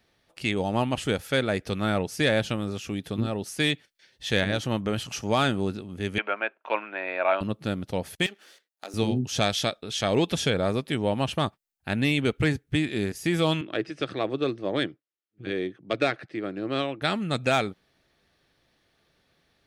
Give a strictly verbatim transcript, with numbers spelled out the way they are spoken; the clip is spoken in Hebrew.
כי הוא אמר משהו יפה לעיתונאי הרוסי, היה שם איזשהו עיתונאי רוסי, שהיה שם במשך שבועיים, והביא באמת כל מיני רעיונות מטורפים, אז הוא, שאלו את השאלה הזאת, והוא אמר, שמה, אני בפרי-סיזון הייתי צריך לעבוד על דברים, ובדקתי, ואני אומר, גם נדל,